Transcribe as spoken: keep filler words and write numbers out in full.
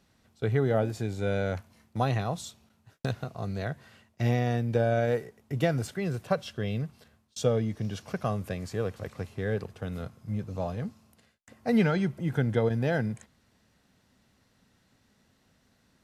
So here we are. This is uh, my house on there. And uh, again, the screen is a touch screen, so you can just click on things here. Like if I click here, it'll turn the mute the volume. And you know, you you can go in there and